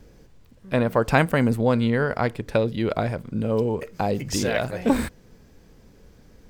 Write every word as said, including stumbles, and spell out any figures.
And if our time frame is one year, I could tell you I have no idea. Exactly.